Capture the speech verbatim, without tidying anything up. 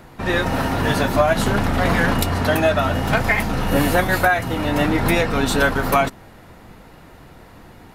There's a flasher right here. Just turn that on. Okay. Anytime you're backing and in your vehicle, you should have your flash.